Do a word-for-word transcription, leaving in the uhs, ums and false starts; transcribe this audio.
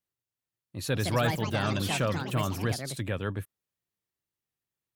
He set his rifle down and shoved John's wrists together before